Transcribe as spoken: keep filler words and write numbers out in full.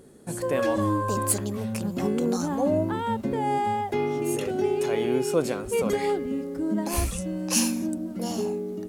なくても別に向きになってないもん。絶対嘘じゃんそれ。ねえ